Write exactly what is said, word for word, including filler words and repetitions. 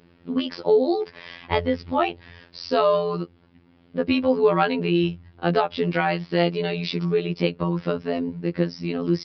weeks old at this point. So the people who are running the adoption drive said, you know, you should really take both of them because, you know, Lucy